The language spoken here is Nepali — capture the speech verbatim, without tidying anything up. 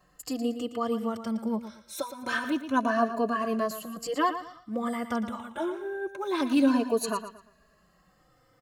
नीति परिवर्तनको सम्भावित प्रभावको बारेमा सोचेर मलाई त डर डर पो लागिरहेको छ।